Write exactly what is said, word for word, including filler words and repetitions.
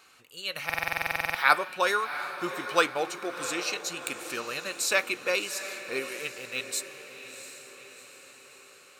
Ian have a player who can play multiple positions. He can fill in at second base, and, and, and